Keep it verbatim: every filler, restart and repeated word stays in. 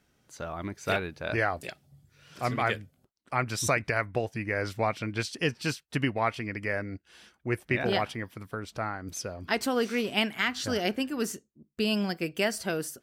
So I'm excited yeah. to. Yeah. Yeah. I'm, I'm, I'm just psyched to have both of you guys watching. Just It's just to be watching it again with people yeah. watching it for the first time. So I totally agree. And actually, yeah. I think it was being like a guest host